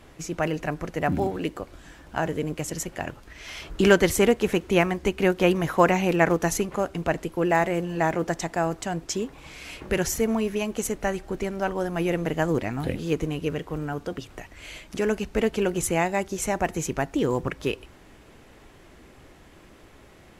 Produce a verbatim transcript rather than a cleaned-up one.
municipal, el transporte era público, ahora tienen que hacerse cargo. Y lo tercero es que efectivamente creo que hay mejoras en la Ruta cinco, en particular en la Ruta Chacao-Chonchi, pero sé muy bien que se está discutiendo algo de mayor envergadura, ¿no? Sí. Y que tiene que ver con una autopista. Yo lo que espero es que lo que se haga aquí sea participativo, porque